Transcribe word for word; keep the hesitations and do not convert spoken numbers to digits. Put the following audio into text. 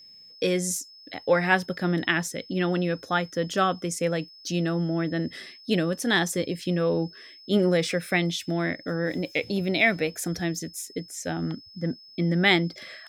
is or has become an asset. You know, when you apply to a job, they say like, do you know more than, you know, it's an asset if you know English or French more, or even Arabic. Sometimes it's it's um the, in demand.